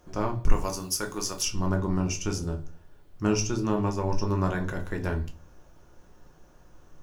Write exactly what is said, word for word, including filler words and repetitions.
Ta prowadzącego zatrzymanego mężczyznę. Mężczyzna ma założone na rękach kajdanki.